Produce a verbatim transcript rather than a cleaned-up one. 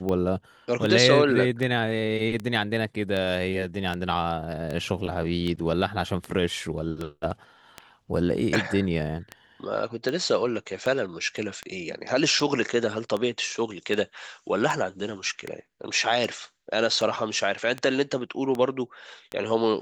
ولا انا كنت ولا لسه هي اقول هي لك. الدنيا هي الدنيا عندنا كده، هي الدنيا عندنا ع- شغل عبيد، ولا احنا عشان فريش، ولا ولا ايه الدنيا يعني؟ ما كنت لسه اقول لك، هي فعلا المشكله في ايه يعني؟ هل الشغل كده؟ هل طبيعه الشغل كده؟ ولا احنا عندنا مشكله يعني؟ أنا مش عارف، انا الصراحه مش عارف. يعني انت اللي انت بتقوله برضو، يعني هو